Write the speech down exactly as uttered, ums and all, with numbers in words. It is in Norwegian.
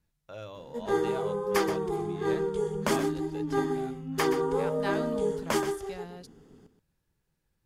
Og det at det tar for mye av dette ting. Ja, det er jo noen tragiske